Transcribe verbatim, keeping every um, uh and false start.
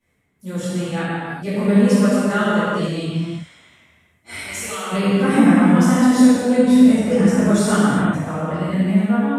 Just niin, ja, ja kun me viisi vuotta sitten aloitettiin, niin silloin oli vähemmän rahaa säästössä kuin nyt, että kyllä sitä voisi sanoa, että taloudellinen niin on